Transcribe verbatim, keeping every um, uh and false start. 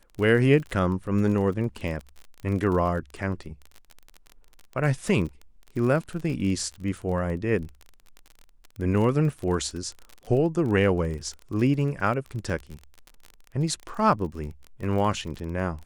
where he had come from the northern camp in Garrard County. But I think he left for the east before I did. The northern forces hold the railways leading out of Kentucky, and he's probably in Washington now.